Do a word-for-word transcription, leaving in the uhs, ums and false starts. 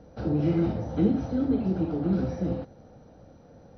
We have, and it's still making people really sick.